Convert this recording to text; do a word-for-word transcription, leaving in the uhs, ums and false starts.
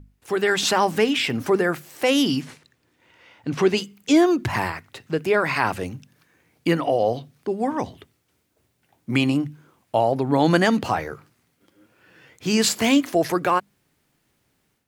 for their salvation, for their faith, and for the impact that they are having in all the world, meaning all the Roman Empire. He is thankful for God.